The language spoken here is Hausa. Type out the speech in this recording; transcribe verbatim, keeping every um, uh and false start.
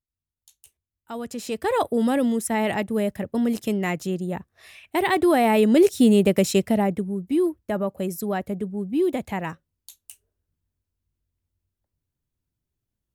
A wace shekara Umaru Musa Yar'adua ya karɓi mulkin Najeriya? Yar'adua ya yi mulki ne daga shekara dubu biyu da bakwai zuwa ta dubu biyu da tara.